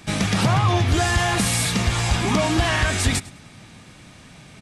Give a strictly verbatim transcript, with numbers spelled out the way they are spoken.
Hopeless romantic.